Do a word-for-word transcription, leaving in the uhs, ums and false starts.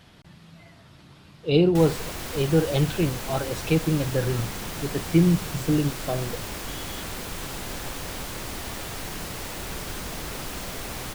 Air was either entering or escaping at the rim, with a thin whistling sound.